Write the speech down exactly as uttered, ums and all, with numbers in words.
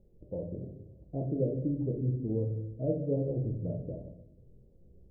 After that, you quickly store as Glenn opens Snapchat.